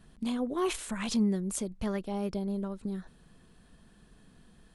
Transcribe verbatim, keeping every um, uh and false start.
"Now why frighten them?" said Pelagéya Danílovna.